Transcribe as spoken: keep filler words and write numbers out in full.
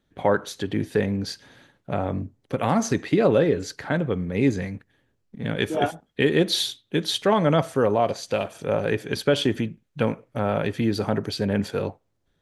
parts to do things. Um, but honestly, P L A is kind of amazing. You know, if if Yeah. it, it's it's strong enough for a lot of stuff, uh, if especially if you don't uh, if you use one hundred percent infill.